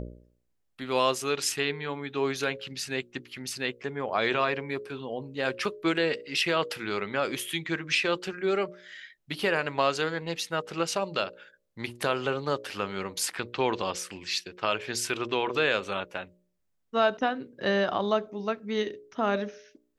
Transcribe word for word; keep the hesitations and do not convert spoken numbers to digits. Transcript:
Bir bazıları sevmiyor muydu, o yüzden kimisini ekleyip kimisini eklemiyor. Ayrı ayrı mı yapıyordun? Onu, ya çok böyle şey hatırlıyorum ya, üstünkörü bir şey hatırlıyorum. Bir kere hani malzemelerin hepsini hatırlasam da miktarlarını hatırlamıyorum. Sıkıntı orada asıl işte. Tarifin sırrı da orada ya zaten. Zaten e, allak bullak bir tarif